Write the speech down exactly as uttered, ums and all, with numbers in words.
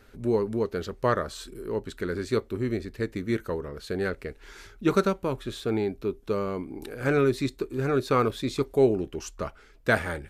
vuotensa paras opiskelija. Se sijoittui hyvin sitten heti virkauralle sen jälkeen. Joka tapauksessa niin, tota, hän, oli siis, hän oli saanut siis jo koulutusta tähän